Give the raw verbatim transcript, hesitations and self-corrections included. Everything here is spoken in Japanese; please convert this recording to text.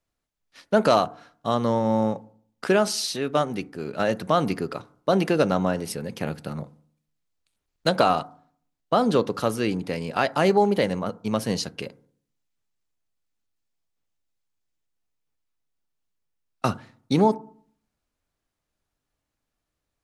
なんか、あのークラッシュバンディクー、あ、えっと、バンディクーか。バンディクーが名前ですよね、キャラクターの。なんか、バンジョーとカズイみたいに、あ、相棒みたいな、ま、いませんでしたっけ？あ、妹、